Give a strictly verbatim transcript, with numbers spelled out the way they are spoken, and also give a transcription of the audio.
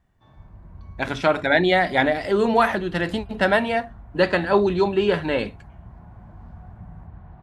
اخر شهر تمانية، يعني يوم واحد وتلاتين تمانية ده كان اول يوم ليا هناك.